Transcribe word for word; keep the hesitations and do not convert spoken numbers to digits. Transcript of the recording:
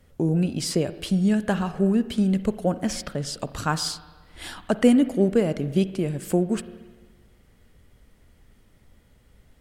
Unge, især piger, der har hovedpine på grund af stress og pres. Og denne gruppe er det vigtigt at have fokus